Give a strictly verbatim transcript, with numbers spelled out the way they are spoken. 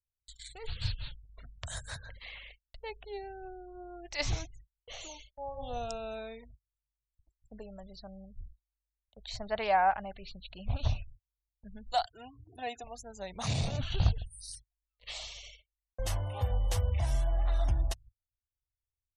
Cute. Obejíme, že jsem... Teď jsem tady já a ne písničky. Mhm. No, no, jí to moc nezajímá.